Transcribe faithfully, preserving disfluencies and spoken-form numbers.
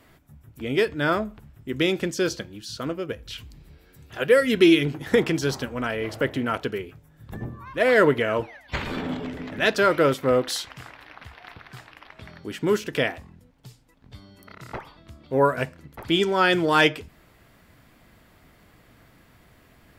You gonna get? No? You're being consistent, you son of a bitch. How dare you be inconsistent when I expect you not to be? There we go. And that's how it goes, folks. We smooshed a cat. Or a feline-like